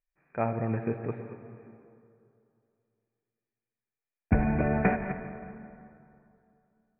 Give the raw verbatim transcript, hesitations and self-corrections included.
Cabrones estos.